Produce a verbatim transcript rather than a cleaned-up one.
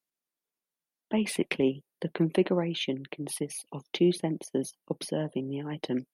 Basically, the configuration consists of two sensors observing the item.